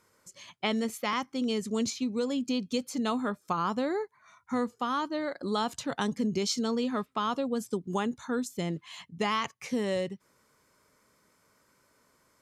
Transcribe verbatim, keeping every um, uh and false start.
And the sad thing is, when she really did get to know her father, her father loved her unconditionally. Her father was the one person that could